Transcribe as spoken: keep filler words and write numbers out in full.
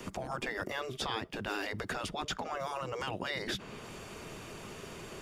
forward to your insight today, because what's going on in the Middle East